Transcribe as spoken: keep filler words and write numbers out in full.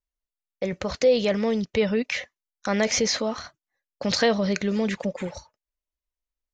Elle portait également une perruque, un accessoire contraire au règlement du concours.